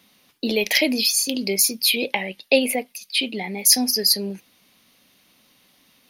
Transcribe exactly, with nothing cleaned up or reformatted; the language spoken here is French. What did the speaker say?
Il est très difficile de situer avec exactitude la naissance de ce mouvement.